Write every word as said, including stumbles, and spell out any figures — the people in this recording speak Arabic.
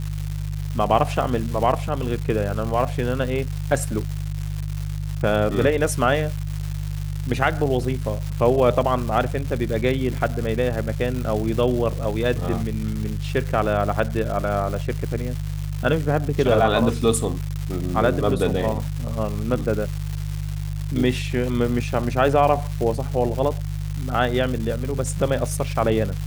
ما بعرفش اعمل ما بعرفش اعمل غير كده يعني. انا ما بعرفش ان انا ايه اسلق. فبلاقي ناس معايا مش عاجبه الوظيفه، فهو طبعا عارف انت بيبقى جاي لحد ما يلاقي مكان او يدور او يقدم اه من من الشركه على على حد على على شركه تانيه. انا مش بحب كده. شغال انا على قد خلاص فلوسهم، على قد المبدأ فلوسهم. ده اه يعني. اه المبدأ ده مم. مش م- مش مش عايز اعرف هو صح ولا غلط، معاه يعمل اللي يعمله، بس ده ما يأثرش عليا انا.